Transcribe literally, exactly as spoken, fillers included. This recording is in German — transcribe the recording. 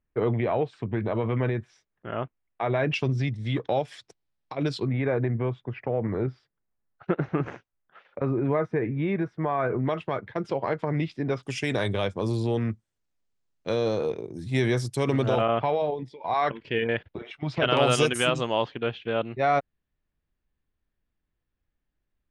irgendwie auszubilden. Aber wenn man jetzt Ja. allein schon sieht, wie oft alles und jeder in dem Verse gestorben ist, also du hast ja jedes Mal und manchmal kannst du auch einfach nicht in das Geschehen eingreifen. Also so ein äh, hier, wie heißt das, Tournament of Ja, Power und so arg. okay. Ich muss halt Kann aber drauf dein setzen. Universum ausgelöscht werden. Ja,